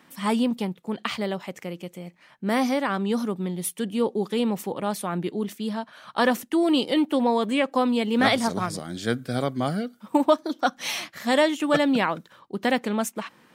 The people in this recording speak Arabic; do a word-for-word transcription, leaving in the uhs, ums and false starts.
فهاي يمكن تكون أحلى لوحة كاريكاتير. ماهر عم يهرب من الاستوديو وغيمه فوق راسه عم بيقول فيها قرفتوني انتو مواضيعكم يلي ما إلها طعم. عن جد هرب ماهر؟ والله خرج ولم يعد وترك المسرح